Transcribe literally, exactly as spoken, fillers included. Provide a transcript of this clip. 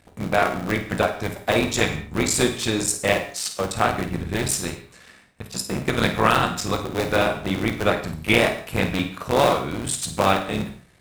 about reproductive aging. Researchers at Otago University have just been given a grant to look at whether the reproductive gap can be closed by in-